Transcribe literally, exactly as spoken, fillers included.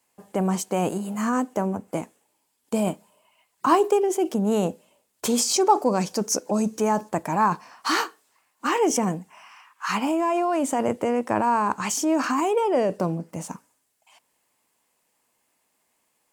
ってまして、いいなって思って。で、空いてる席にティッシュ箱が一つ置いてあったから、あ、あるじゃん。あれが用意されてるから足湯入れると思ってさ。